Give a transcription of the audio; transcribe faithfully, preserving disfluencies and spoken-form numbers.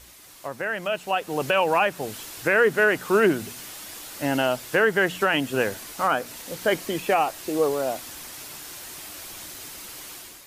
are very much like the Lebel rifles. Very, very crude and uh, very, very strange there. All right, let's take a few shots, see where we're at.